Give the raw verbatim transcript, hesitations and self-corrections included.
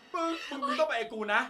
มึงมึงต้องไปไอ้กูนะ